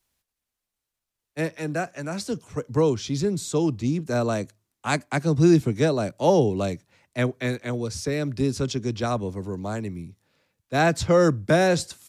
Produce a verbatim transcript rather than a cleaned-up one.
And, and that and that's the bro. She's in so deep that like I I completely forget like oh like and and and what Sam did such a good job of of reminding me. That's her best